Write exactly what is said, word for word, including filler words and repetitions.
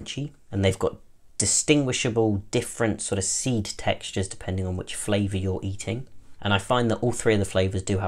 and they've got distinguishable different sort of seed textures depending on which flavour you're eating. And I find that all three of the flavours do have